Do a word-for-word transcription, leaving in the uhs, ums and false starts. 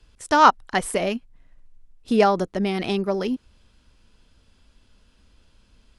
"Stop, I say!" he yelled at the man angrily.